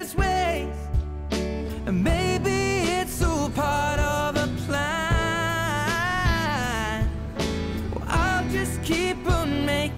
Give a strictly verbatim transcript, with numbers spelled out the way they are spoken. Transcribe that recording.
ways, and maybe it's all part of a plan. Well, I'll just keep on making